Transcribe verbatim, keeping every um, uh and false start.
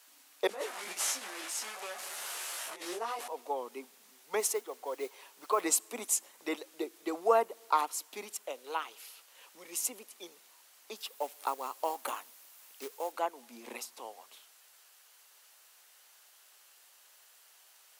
Amen. You receive, you receive the life of God, the message of God. The, because the spirits, the, the, the word are spirit and life. We receive it in each of our organ. The organ will be restored.